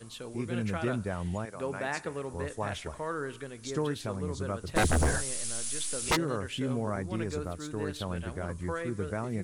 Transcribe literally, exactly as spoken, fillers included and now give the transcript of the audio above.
And so we're going to try to down light go back a little bit. Pastor Carter is going to give just a little bit of a testimony in uh, just a minute or so. Here are a few more ideas about storytelling to guide you through the valiant